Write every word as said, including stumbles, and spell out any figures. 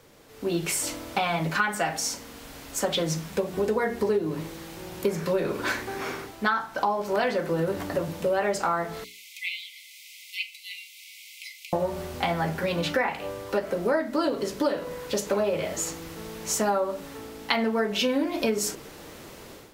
weeks, and concepts such as the, the word blue is blue. Not all of the letters are blue. The, the letters are and like greenish gray, but the word blue is blue, just the way it is. So, and the word June is